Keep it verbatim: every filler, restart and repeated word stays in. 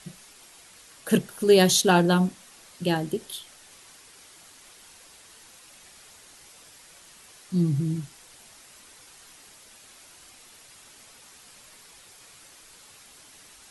kırklı yaşlardan geldik. Hı hı.